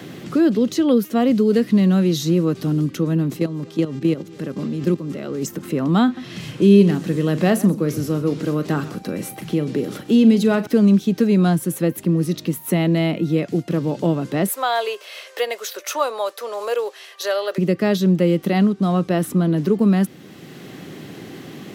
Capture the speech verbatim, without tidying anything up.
koja je odlučila u stvari da udahne novi život onom čuvenom filmu Kill Bill, prvom i drugom delu istog filma, i napravila je pesmu koja se zove upravo tako, to jest Kill Bill. I među aktualnim hitovima sa svetske muzičke scene je upravo ova pesma, ali pre nego što čujemo tu numeru, želela bih da kažem da je trenutno ova pesma na drugom mestu